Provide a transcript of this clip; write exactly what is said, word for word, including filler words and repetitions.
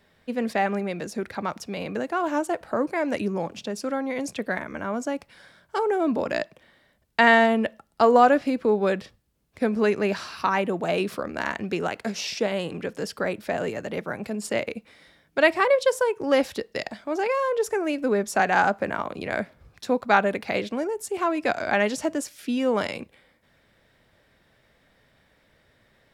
Even family members who'd come up to me and be like, oh, how's that program that you launched? I saw it on your Instagram. And I was like, oh, no one bought it. And a lot of people would completely hide away from that and be like ashamed of this great failure that everyone can see. But I kind of just like left it there. I was like, oh, I'm just going to leave the website up and I'll, you know, talk about it occasionally. Let's see how we go. And I just had this feeling